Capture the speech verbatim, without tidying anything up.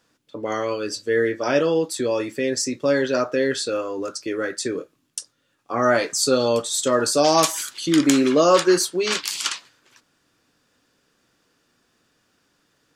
Tomorrow is very vital to all you fantasy players out there, so let's get right to it. All right, so to start us off, Q B love this week.